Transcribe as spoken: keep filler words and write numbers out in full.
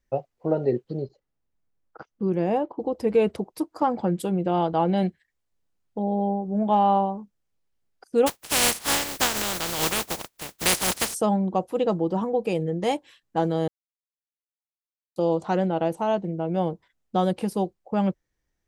폴란드일 뿐이지. 그래? 그거 되게 독특한 관점이다. 나는, 어, 뭔가, 그렇게 살다면 나는 어려울 것 같아. 내 정체성과 뿌리가 모두 한국에 있는데 나는 또 다른 나라에 살아야 된다면 나는 계속 고향을